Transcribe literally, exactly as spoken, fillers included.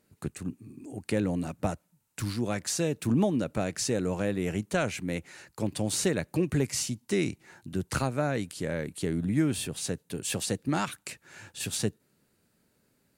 que tout, auquel on n'a pas toujours accès. Tout le monde n'a pas accès à l'oral héritage, mais quand on sait la complexité de travail qui a, qui a eu lieu sur cette, sur cette marque, sur cette